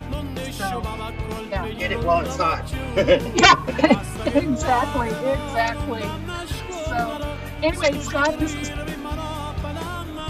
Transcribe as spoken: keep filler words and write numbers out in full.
So, yeah. Get it while it's hot. Yeah, exactly, exactly. So, anyway, Scott, this is